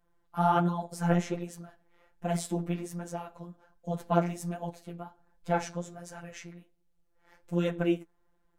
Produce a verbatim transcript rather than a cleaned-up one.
Áno, zhrešili sme, prestúpili sme zákon, odpadli sme od teba, ťažko sme zarešili. Tvoje príkazy